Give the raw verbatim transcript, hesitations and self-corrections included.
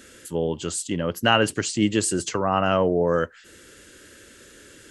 Just, you know, it's not as prestigious as Toronto or